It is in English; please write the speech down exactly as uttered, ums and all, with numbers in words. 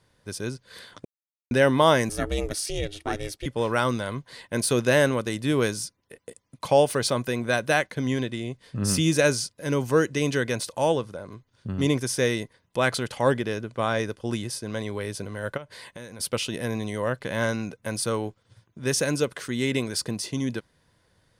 this is. Their minds are being besieged by these people around them. And so then what they do is call for something that that community mm. sees as an overt danger against all of them, mm. meaning to say blacks are targeted by the police in many ways in America, and especially in New York. And, and so this ends up creating this continued